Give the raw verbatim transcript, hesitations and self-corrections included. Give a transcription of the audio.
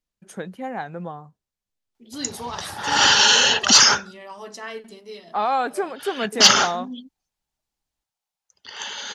纯天然的吗？自己做啊，就是泥，然后加一点点。哦，这么这么健康。